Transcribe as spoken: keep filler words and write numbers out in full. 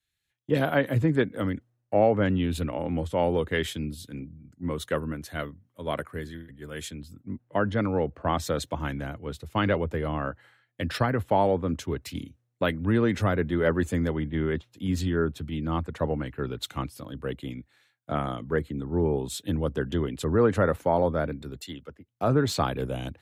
Yeah, I, I think that, I mean, all venues and almost all locations and most governments have a lot of crazy regulations. Our general process behind that was to find out what they are and try to follow them to a T. Like, really try to do everything that we do. It's easier to be not the troublemaker that's constantly breaking uh, breaking the rules in what they're doing. So really try to follow that into the T. But the other side of that